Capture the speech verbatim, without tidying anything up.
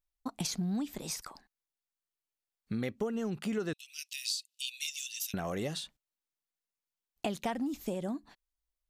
es muy fresco. ¿Me pone un kilo de tomates y medio de zanahorias? El carnicero